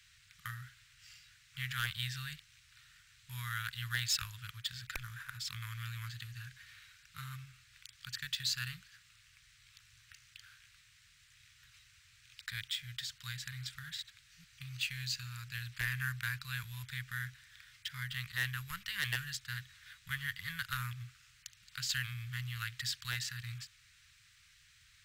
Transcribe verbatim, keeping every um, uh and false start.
or you're drawing easily, or uh, erase all of it, which is a kind of a hassle. No one really wants to do that. Um, let's go to settings. Go to display settings first. You can choose, uh, there's banner, backlight, wallpaper, charging, and uh, one thing I noticed that when you're in um, a certain menu like display settings,